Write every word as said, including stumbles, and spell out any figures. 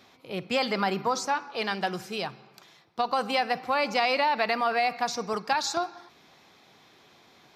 eh, piel de mariposa en Andalucía. Pocos días después ya era, veremos a ver caso por caso,